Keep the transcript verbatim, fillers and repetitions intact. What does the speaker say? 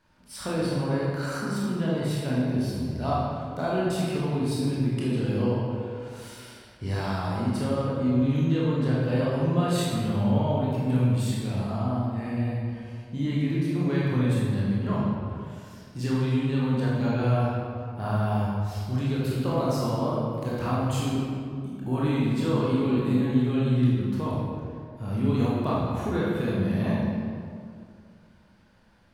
사회생활에 큰 성장의 시간이 됐습니다. 딸을 지켜보고 있으면 느껴져요. 이야, 이 저 우리 윤재본 작가의 엄마시군요. 우리 김정미 씨가. 네, 이 얘기를 지금 왜 보내셨냐면요. 이제 우리 윤재본 작가가 아, 우리 곁을 떠나서 그러니까 다음 주 월요일이죠. 이월 내년 일월 일일부터 아, 요 옆방 쿨 에프엠에